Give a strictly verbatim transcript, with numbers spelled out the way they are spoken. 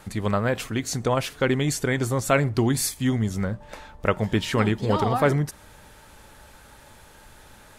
Tipo, na Netflix, então acho que ficaria meio estranho eles lançarem dois filmes, né? Pra competir um ali com o outro. Não faz muito...